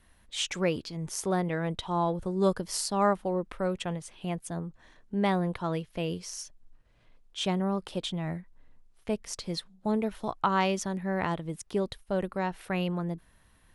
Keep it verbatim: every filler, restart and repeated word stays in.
straight and slender and tall, with a look of sorrowful reproach on his handsome, melancholy face. General Kitchener fixed his wonderful eyes on her out of his gilt photograph frame on the